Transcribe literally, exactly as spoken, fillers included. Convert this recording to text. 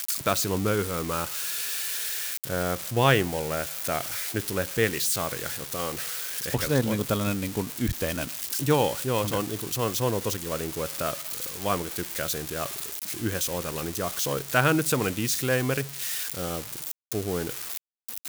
pääsi silloin möyhöämään vaimolle, että nyt tulee pelisarja, jota on ehkä... Onko teillä niinku tällainen niinku yhteinen? Joo, joo se, on, niinku, se, on, se on tosi kiva, niinku, että vaimokin tykkää siitä ja yhdessä odotellaan niitä jaksoja. Tähän nyt semmoinen disclaimeri. Puhuin